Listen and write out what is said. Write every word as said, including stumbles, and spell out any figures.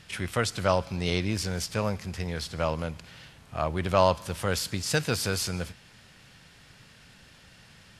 which we first developed in the eighties and is still in continuous development. Uh, we developed the first speech synthesis in the